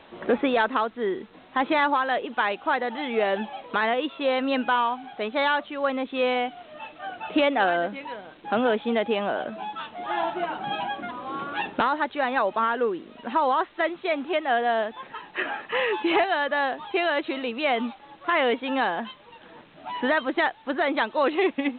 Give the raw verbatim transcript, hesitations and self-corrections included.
这是姚桃子，她现在花了一百块的日元买了一些面包，等一下要去喂那些天鹅，很恶心的天鹅。然后她居然要我帮她录影，然后我要深陷天鹅的天鹅的天鹅群里面，太恶心了，实在不像不是很想过去。